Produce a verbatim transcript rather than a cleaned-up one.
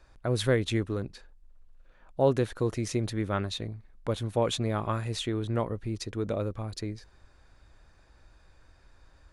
I was very jubilant. All difficulties seemed to be vanishing, but unfortunately our, our history was not repeated with the other parties.